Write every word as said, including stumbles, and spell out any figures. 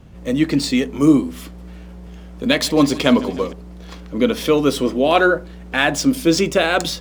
and you can see it move. The next one's a chemical boat. I'm going to fill this with water, add some fizzy tabs,